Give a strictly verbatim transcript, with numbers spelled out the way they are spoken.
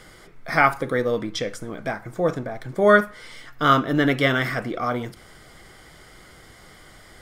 half the grade level be chicks, and they went back and forth and back and forth. Um, and then again, I had the audience